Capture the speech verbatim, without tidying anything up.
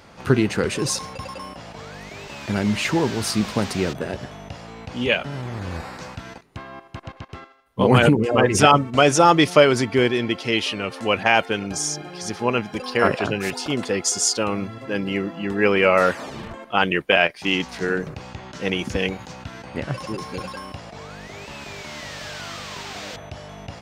pretty atrocious. And I'm sure we'll see plenty of that. Yeah. Well, my, my, zom my zombie fight was a good indication of what happens, because if one of the characters oh, yeah. on your team takes the stone, then you you really are on your back feet for anything. Yeah.